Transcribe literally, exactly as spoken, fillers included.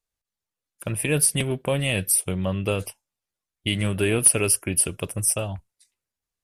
Конференция не выполняет свой мандат; ей не удается раскрыть свой потенциал.